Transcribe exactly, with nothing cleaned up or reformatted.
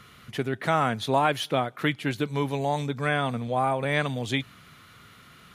to their kinds, livestock, creatures that move along the ground, and wild animals each